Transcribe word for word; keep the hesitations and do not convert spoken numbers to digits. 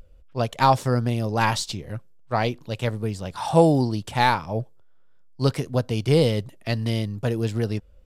like Alfa Romeo last year, right? Like everybody's like, holy cow, look at what they did. And then, but it was really